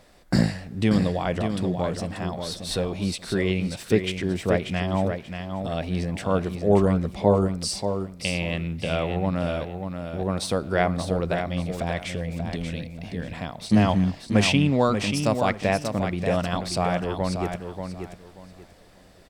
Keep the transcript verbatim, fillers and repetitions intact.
doing the wide drop toolbars in house. So he's creating the fixtures right now. Uh, he's in charge of ordering the parts, and uh, we're gonna we're gonna we're gonna start grabbing a hold of that manufacturing and doing it here in house. Now, machine work and stuff like that's going to be done outside. We're going to get